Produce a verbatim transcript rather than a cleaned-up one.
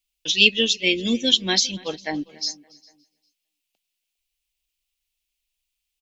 Los libros de nudos más importantes.